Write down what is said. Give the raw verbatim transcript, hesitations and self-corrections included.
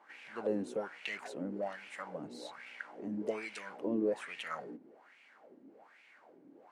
Even sort takes or mourns from us, and they don't always return.